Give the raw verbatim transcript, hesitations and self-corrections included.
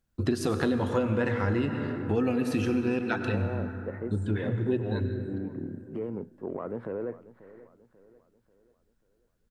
كنت لسه بكلم اخويا امبارح عليه، بقول له انا نفسي جولي ده يرجع تاني. ده كنت تحسه بحبه جدا. باشمهندس جامد. وبعدين خلي بالك،